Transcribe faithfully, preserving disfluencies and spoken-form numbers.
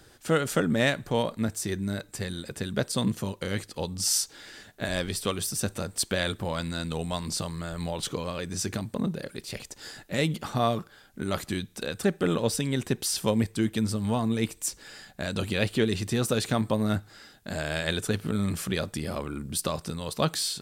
Følg med på nettsidene til, til Betsson for økt odds eh, hvis du har lyst til å sette et spill på en nordmann som målskårer i disse kampene. Det er jo litt kjekt. Jeg har lagt ut trippel- og singeltips for midtuken som vanligt. Eh, dere rekker vel ikke tirsdagskampene eh, eller trippelen, fordi at de har vel startet nå straks.